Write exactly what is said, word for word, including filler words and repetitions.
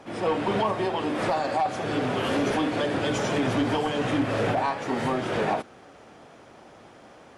So we want to be able to kind of have something this week make it interesting as we go into the actual version.